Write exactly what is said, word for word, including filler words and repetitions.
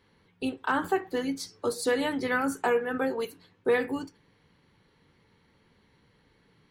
In Anzac Village, Australian generals are remembered with Bearwood,